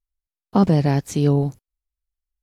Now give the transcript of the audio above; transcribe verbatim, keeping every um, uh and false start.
Aberráció.